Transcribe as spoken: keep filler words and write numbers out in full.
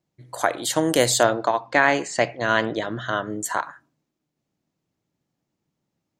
葵涌嘅上角街食晏飲下午茶